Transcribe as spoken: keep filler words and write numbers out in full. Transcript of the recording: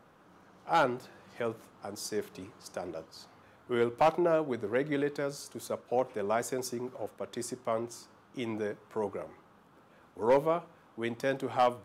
and health and safety standards. We will partner with the regulators to support the licensing of participants in the program. Moreover, we intend to have